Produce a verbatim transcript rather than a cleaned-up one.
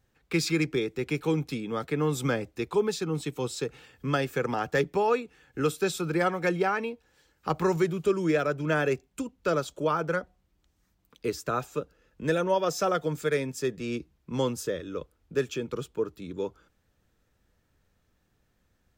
che si ripete, che continua, che non smette, come se non si fosse mai fermata. E poi lo stesso Adriano Galliani ha provveduto lui a radunare tutta la squadra e staff nella nuova sala conferenze di Monsello del centro sportivo.